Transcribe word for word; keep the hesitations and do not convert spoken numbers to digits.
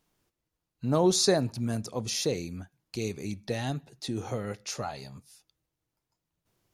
No sentiment of shame gave a damp to her triumph.